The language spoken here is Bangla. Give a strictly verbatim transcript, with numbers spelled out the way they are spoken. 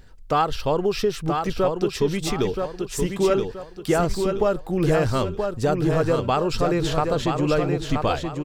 তার সর্বশেষ মুক্তিপ্রাপ্ত ছবি ছিল সিক্যুয়াল ক্যা সুপার কুল হ্যায় হাম, যা দুই হাজার বারো সালের সাতাশে জুলাই মুক্তি পায়।